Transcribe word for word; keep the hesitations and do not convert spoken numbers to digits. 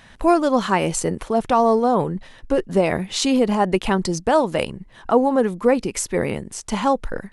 Poor little Hyacinth, left all alone, but there she had had the Countess Belvane, a woman of great experience, to help her.